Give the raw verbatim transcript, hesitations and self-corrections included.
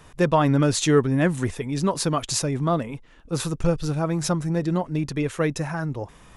They're buying the most durable in everything is not so much to save money as for the purpose of having something they do not need to be afraid to handle.